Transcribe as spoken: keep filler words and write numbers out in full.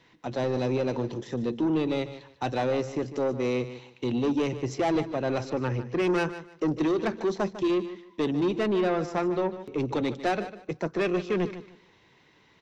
a través de la vía de la construcción de túneles, a través, ¿cierto?, de eh, leyes especiales para las zonas extremas, entre otras cosas que permitan ir avanzando en conectar estas tres regiones.